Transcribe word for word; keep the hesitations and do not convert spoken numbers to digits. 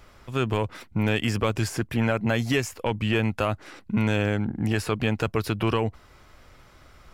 bo Izba Dyscyplinarna jest objęta, jest objęta procedurą